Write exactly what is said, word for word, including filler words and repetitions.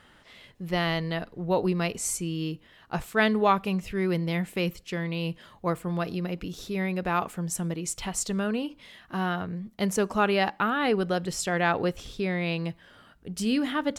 than what we might see a friend walking through in their faith journey, or from what you might be hearing about from somebody's testimony. Um, and so, Claudia, I would love to start out with hearing, do you have a